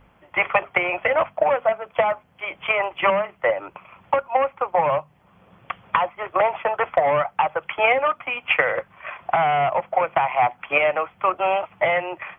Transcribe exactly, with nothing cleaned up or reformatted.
different things. And, of course, as a child, she, she enjoys them. But most of all, as you mentioned before, as a piano teacher, uh, of course, I have piano students, and